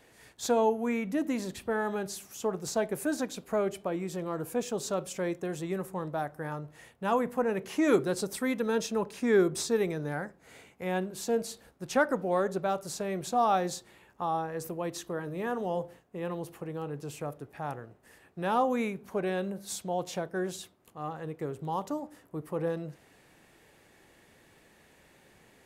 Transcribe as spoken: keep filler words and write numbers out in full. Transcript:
So we did these experiments, sort of the psychophysics approach, by using artificial substrate. There's a uniform background. Now we put in a cube. That's a three-dimensional cube sitting in there. And since the checkerboard's about the same size uh, as the white square in the animal, the animal's putting on a disruptive pattern. Now we put in small checkers, uh, and it goes Montel. We put in